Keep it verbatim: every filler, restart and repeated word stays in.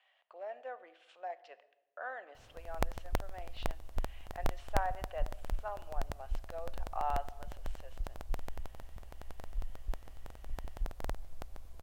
Glenda reflected earnestly on this information and decided that someone must go to Ozma's assistant.